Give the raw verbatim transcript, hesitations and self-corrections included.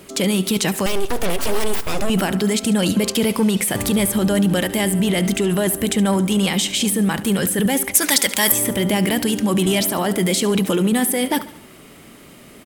Čenej kecha foeni patele kelani doi vardu destinoi bechere cu mixat chinez hodoni bărăteaz bilet julvăz peciunou diniaș și San Martinul sârbesc sunt așteptați să predea gratuit mobilier sau alte deșeuri voluminoase la